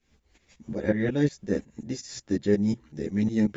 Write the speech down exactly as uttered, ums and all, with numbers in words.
But I realized that this is the journey that many young